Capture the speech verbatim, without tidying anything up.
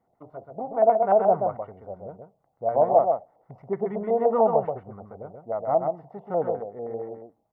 Bu merak nereden başlayacağız abi? Yani valla bisiklete binmeye ne zaman başladın mesela? Ya ben bisiklete şöyle, e,